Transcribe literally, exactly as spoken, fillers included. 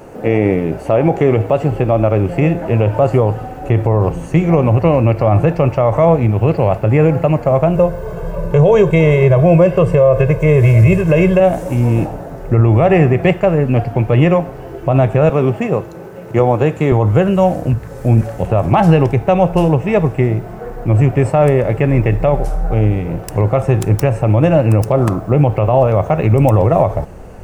Eh, sabemos que los espacios se van a reducir, en los espacios que por siglos nosotros, nuestros ancestros han trabajado y nosotros hasta el día de hoy estamos trabajando. Es obvio que en algún momento se va a tener que dividir la isla y los lugares de pesca de nuestros compañeros van a quedar reducidos. Y vamos a tener que volvernos, un, un, o sea, más de lo que estamos todos los días, porque no sé si usted sabe, aquí han intentado eh, colocarse empresas salmoneras, en lo cual lo hemos tratado de bajar y lo hemos logrado bajar.